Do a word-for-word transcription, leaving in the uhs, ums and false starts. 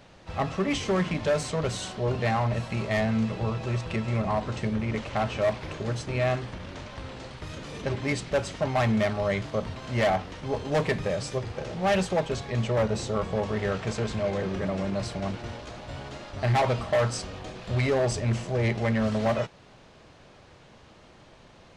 I'm pretty sure he does sort of slow down at the end, or at least give you an opportunity to catch up towards the end. At least that's from my memory, but yeah, L look at this. Look, might as well just enjoy the surf over here, because there's no way we're going to win this one. And how the cart's wheels inflate when you're in the water.